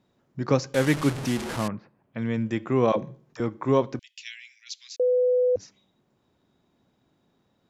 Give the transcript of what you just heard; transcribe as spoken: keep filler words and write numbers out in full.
because every good deed counts, and when they grow up, they'll grow up to be caring, responsible.